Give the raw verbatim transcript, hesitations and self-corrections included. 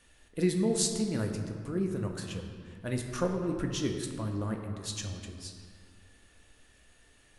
It is more stimulating to breathe than oxygen and is probably produced by lightning discharges.